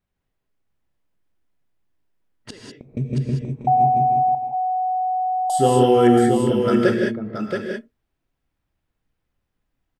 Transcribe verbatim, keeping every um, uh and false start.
Soy cantante, cantante.